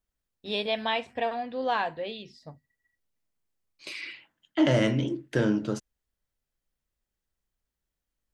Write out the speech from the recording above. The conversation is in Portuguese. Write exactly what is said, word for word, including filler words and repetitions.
E ele é mais para ondulado, é isso? É, nem tanto